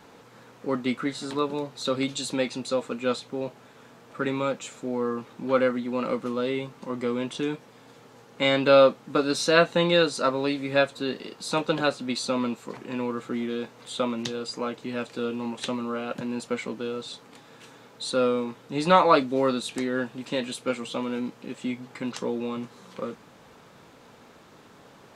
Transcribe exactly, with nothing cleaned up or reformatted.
or decrease his level, so he just makes himself adjustable pretty much for whatever you want to overlay or go into. And uh, but the sad thing is, I believe you have to, something has to be summoned for in order for you to summon this. Like you have to normal summon Rat and then special this. So he's not like Boar the Spear. You can't just special summon him if you control one. But